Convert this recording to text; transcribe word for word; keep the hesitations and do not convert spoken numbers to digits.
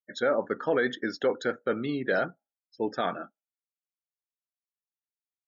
Director of the college is Doctor Fahmida Sultana.